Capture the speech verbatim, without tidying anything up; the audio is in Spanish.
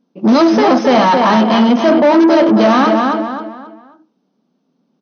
No sé, o sea, en, en ese punto ya